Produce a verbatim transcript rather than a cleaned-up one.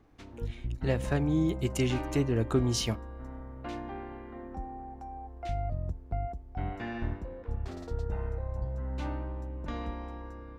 La famille est éjectée de la commission.